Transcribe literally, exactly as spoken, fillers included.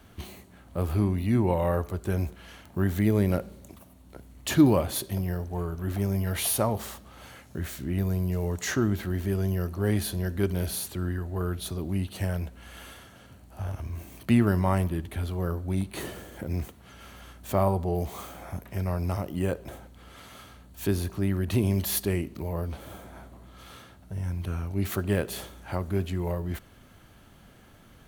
of who you are, but then revealing it to us in your word, revealing yourself, revealing your truth, revealing your grace and your goodness through your word, so that we can um, be reminded, because we're weak and fallible in our not yet physically redeemed state, Lord. And uh, we forget how good you are. We